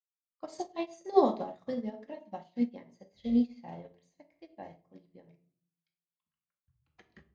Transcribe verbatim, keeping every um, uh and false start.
Gosodais nod o archwilio graddfa llwyddiant a triniaethau o bersbectifau cleifion.